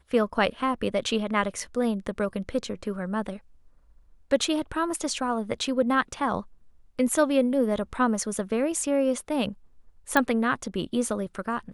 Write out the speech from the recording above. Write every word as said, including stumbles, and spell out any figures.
feel quite happy that she had not explained the broken pitcher to her mother. But she had promised Estralla that she would not tell, and Sylvia knew that a promise was a very serious thing, something not to be easily forgotten.